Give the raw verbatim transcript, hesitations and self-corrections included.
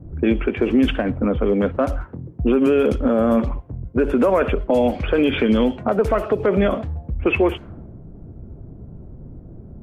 czyli przecież mieszkańcy naszego miasta, żeby e, decydować o przeniesieniu, a de facto pewnie w przyszłości